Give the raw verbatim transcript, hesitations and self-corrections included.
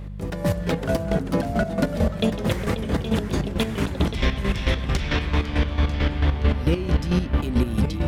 Lady Elady.